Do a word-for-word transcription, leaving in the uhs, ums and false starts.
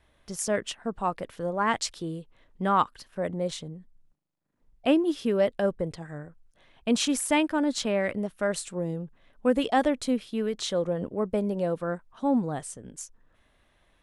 to search her pocket for the latchkey, knocked for admission. Amy Hewitt opened to her, and she sank on a chair in the first room where the other two Hewitt children were bending over home lessons.